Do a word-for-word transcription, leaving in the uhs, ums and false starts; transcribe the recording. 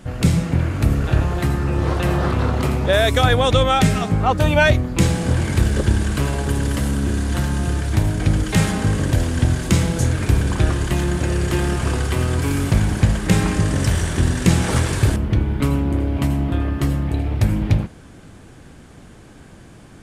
Yeah, got him. Well done, Matt. I'll, I'll do you, mate.